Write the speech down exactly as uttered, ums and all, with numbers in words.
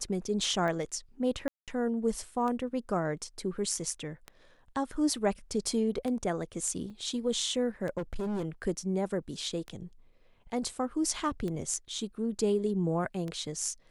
excitement in Charlotte made her turn with fonder regard to her sister, of whose rectitude and delicacy she was sure her opinion could never be shaken, and for whose happiness she grew daily more anxious,